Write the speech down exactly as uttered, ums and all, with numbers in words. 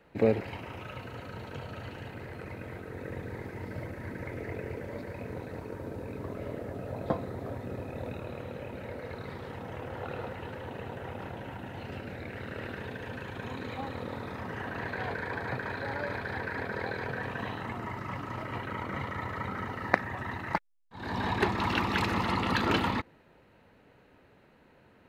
पर